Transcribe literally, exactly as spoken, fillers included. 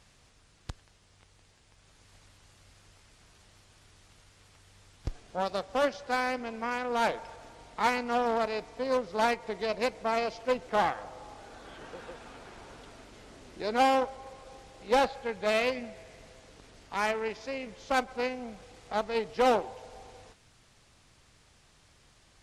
For the first time in my life, I know what it feels like to get hit by a streetcar. You know, yesterday I received something of a jolt